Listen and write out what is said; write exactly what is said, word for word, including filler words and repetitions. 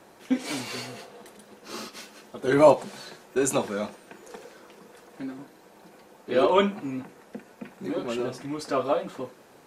Habt ihr überhaupt? Da ist noch wer. Genau. Ja, unten. Nee, guck mal, das muss da rein.